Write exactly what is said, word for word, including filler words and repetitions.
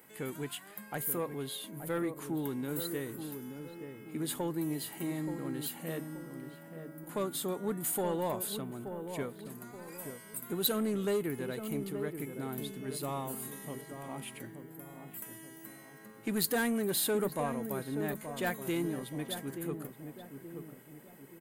coat, which I thought was very cool in those days. He was holding his hand on his head, quote, so it wouldn't fall off, someone joked. It was only later that I came to recognize the resolve of the posture. He was dangling a soda bottle by the neck, Jack Daniels mixed with cocoa.